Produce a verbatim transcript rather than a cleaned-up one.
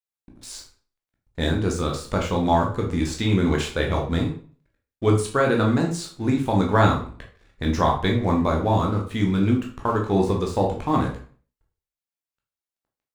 and, as a special mark of the esteem in which they held me, would spread an immense leaf on the ground, and dropping one by one a few minute particles of the salt upon it,